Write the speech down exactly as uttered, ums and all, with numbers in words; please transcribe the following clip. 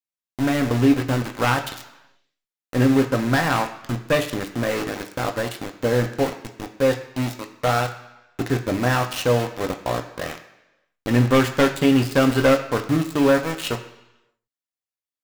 man believeth unto righteousness. And then with the mouth, confession is made unto salvation. It's very important to confess Jesus Christ because the mouth shows where the heart's at. And in verse thirteen, he sums it up, for whosoever shall